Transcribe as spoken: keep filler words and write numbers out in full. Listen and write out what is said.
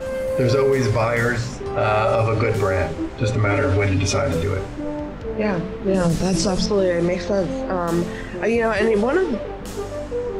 There's always buyers uh, of a good brand, just a matter of when you decide to do it. Yeah, yeah, that's absolutely, it makes sense. Um, you know, and one of